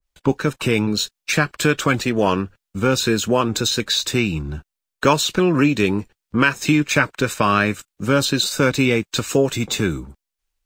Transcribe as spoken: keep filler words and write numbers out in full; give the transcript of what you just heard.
Book of Kings, chapter twenty-one, verses one to sixteen. Gospel reading, Matthew chapter five, verses thirty-eight to forty-two.